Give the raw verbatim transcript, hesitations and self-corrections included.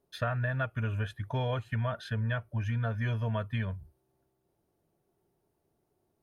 σαν ένα πυροσβεστικό όχημα σε μια κουζίνα δύο δωματίων.